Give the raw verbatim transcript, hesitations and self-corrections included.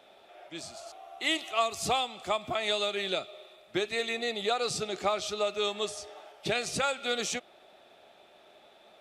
Biziz. İlk arsam kampanyalarıyla bedelinin yarısını karşıladığımız kentsel dönüşüm